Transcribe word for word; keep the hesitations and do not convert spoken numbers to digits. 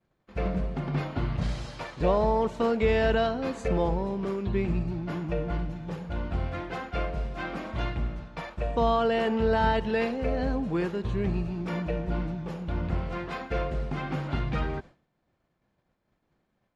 Don't forget a small moonbeam falling lightly with a dream.